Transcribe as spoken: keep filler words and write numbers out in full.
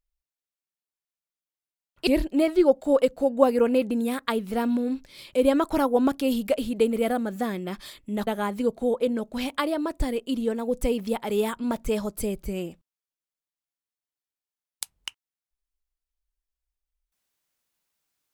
Nĩ thigũkũ ĩkũngũagĩrwo nĩ ndini ya Aithĩramu ĩrĩa makoragwo makĩhinga ihinda-inĩ rĩa Ramadhan na kwendaga thigũkũ ĩno kũhe arĩa matarĩ irio na gũteithia arĩa matehotete.